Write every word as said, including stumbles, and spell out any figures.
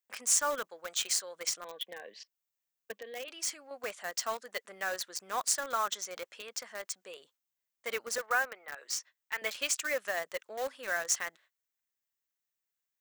inconsolable when she saw this large nose. But the ladies who were with her told her that the nose was not so large as it appeared to her to be, that it was a Roman nose, and that history averred that all heroes had